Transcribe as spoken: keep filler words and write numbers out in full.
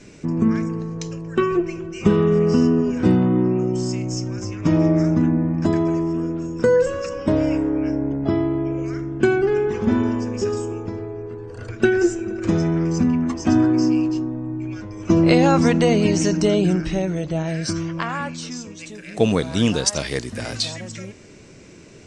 Mas então, por não entender a profecia, não se, se basear na palavra, acaba levando a pessoas a um erro, né? Vamos lá? Então, derrubamos nesse assunto. Aquele assunto para você gravar isso aqui, para vocês ficarem cientes. E uma dor... Every day is a day in paradise. I choose to... Como é linda esta realidade.